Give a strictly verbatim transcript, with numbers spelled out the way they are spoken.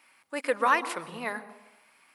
We could ride from here.